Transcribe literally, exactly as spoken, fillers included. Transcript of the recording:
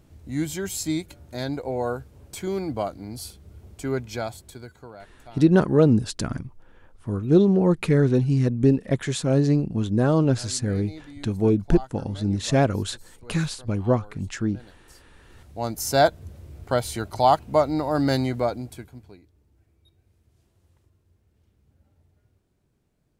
Use your seek and or tune buttons to adjust to the correct time. He did not run this time, for a little more care than he had been exercising was now necessary to avoid pitfalls in the shadows cast by rock and tree. Once set, press your clock button or menu button to complete.